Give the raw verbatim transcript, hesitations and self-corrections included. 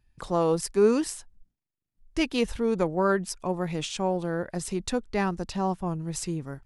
Clothes goose? Dickie threw the words over his shoulder as he took down the telephone receiver.